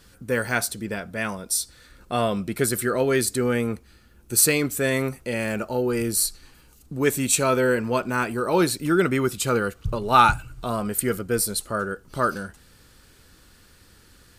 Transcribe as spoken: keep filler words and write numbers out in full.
there has to be that balance. Um, because if you're always doing the same thing and always with each other and whatnot, you're always, you're going to be with each other a lot. Um, if you have a business partner, partner.